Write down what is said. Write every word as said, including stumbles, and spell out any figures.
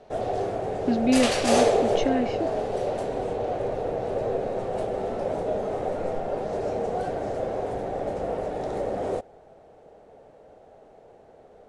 Сбер, включайся.